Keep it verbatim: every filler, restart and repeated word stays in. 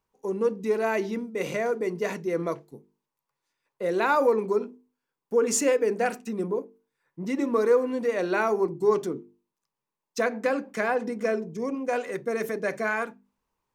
o noddira yimɓe heewɓe njahde e makko. E laawol ngol poliseɓe dartini mo, njiɗi mo rewnude e laawol gotol. Caggal kaldigal jungal e préfet Dakar